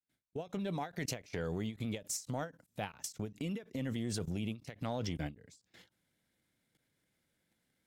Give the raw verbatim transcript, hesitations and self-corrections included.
Welcome to Marketecture, where you can get smart, fast, with in-depth interviews of leading technology vendors.